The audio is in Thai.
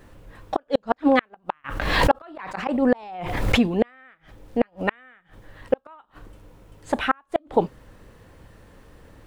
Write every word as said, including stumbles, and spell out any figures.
คนอื่นเขาทำงานลำบากแล้วก็อยากจะให้ดูแลผิวหน้าหนังหน้าแล้วก็สภาพเส้นผม